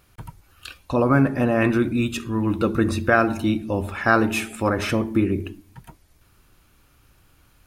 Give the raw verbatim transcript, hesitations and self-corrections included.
Coloman and Andrew each ruled the Principality of Halych for a short period.